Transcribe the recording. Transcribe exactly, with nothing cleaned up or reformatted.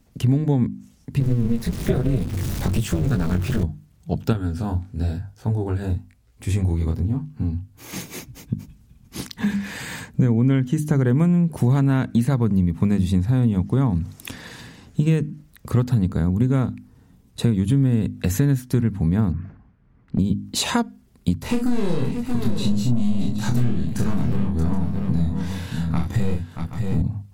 김홍범 피디님이 특별히 박희춘이가 나갈 필요 없다면서 네 선곡을 해 주신 곡이거든요. 음. 네, 오늘 키스타그램은 구하나이사번님이 보내주신 사연이었고요. 이게 그렇다니까요. 우리가 제가 요즘에 에스엔에스들을 보면 이 샵, 이 태그에 보통 진심이 다들 드러나더라고요. 네. 앞에 앞에 뭐